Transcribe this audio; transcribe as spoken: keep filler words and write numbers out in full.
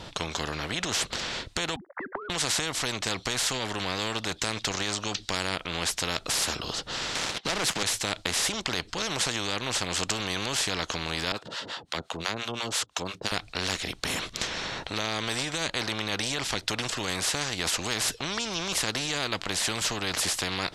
con coronavirus. Pero ¿qué podemos hacer frente al peso abrumador de tanto riesgo para nuestra salud? La respuesta es simple. Podemos ayudarnos a nosotros mismos y a la comunidad vacunándonos contra la gripe. La medida eliminaría el factor influenza y a su vez minimizaría la presión sobre el sistema